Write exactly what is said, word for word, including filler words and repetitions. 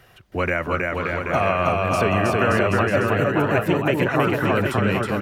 whatever, whatever, whatever. Uh, and so you're very, very, very, very, I think make it hard for them to make